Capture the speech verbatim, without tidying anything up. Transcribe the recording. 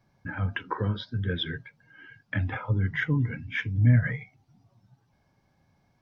how to cross the desert, and how their children should marry.